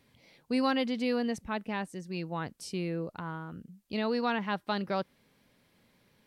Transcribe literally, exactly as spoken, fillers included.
we wanted to do in this podcast is we want to, um, you know, we want to have fun girl